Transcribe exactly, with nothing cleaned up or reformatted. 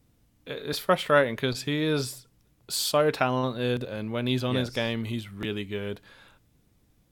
It's frustrating because he is so talented, and when he's on yes. his game, he's really good.